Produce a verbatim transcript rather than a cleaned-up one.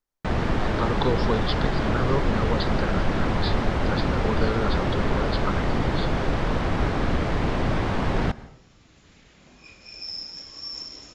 El barco fue inspeccionado en aguas internacionales, tras el acuerdo de las autoridades marroquíes.